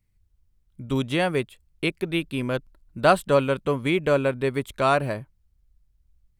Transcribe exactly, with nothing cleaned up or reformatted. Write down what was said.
ਦੂਜਿਆਂ ਵਿੱਚ, ਇੱਕ ਦੀ ਕੀਮਤ ਦਸ ਡਾਲਰ ਤੋਂ ਵੀਹ ਡਾਲਰ ਦੇ ਵਿਚਕਾਰ ਹੈ।